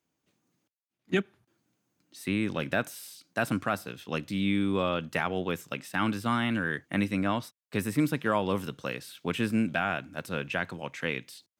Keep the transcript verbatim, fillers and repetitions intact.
Yep. See, like that's that's impressive. Like, do you uh, dabble with like sound design or anything else? Because it seems like you're all over the place, which isn't bad. That's a jack of all trades.